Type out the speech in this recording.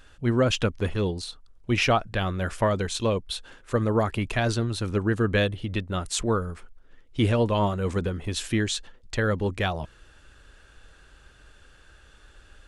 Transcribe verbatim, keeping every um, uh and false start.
We rushed up the hills. We shot down their farther slopes. From the rocky chasms of the riverbed he did not swerve. He held on over them his fierce, terrible gallop.